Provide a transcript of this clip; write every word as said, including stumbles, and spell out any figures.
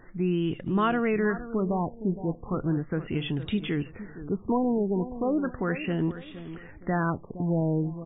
the moderator for that is the Portland Association of Teachers. This morning we're going to play the portion that was